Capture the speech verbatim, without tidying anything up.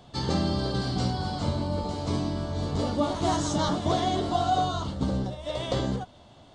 Vuelvo a casa, vuelvo.